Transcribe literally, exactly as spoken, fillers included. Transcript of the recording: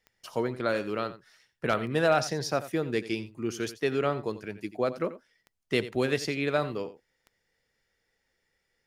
joven que la de Durant. Pero a mí me da la sensación de que incluso este Durant con treinta y cuatro te puede seguir dando